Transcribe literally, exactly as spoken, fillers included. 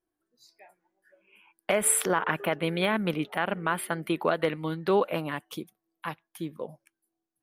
Es la academia militar más antigua del mundo en activo.